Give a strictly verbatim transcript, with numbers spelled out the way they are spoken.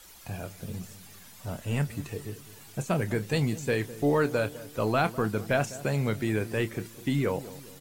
to have things uh, amputated. That's not a good thing. You'd say for the, the leper, the best thing would be that they could feel